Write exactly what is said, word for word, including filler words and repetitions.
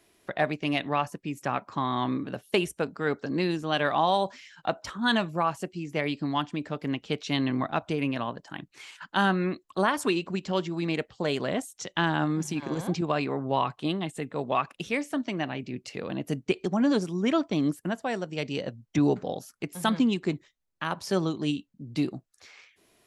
for everything at Rossipes dot com, the Facebook group, the newsletter, all a ton of recipes there. You can watch me cook in the kitchen, and we're updating it all the time. Um, last week, we told you we made a playlist um, mm-hmm. so you could listen to while you were walking. I said, go walk. Here's something that I do too. And it's a one of those little things. And that's why I love the idea of doables. It's mm-hmm. something you could absolutely do.